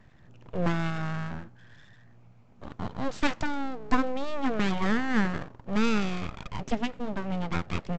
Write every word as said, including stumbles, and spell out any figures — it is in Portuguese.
uma, um certo domínio maior, né, que vem com o domínio da técnica